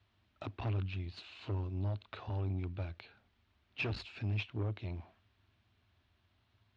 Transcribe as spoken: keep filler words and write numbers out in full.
Apologies for not calling you back. Just finished working.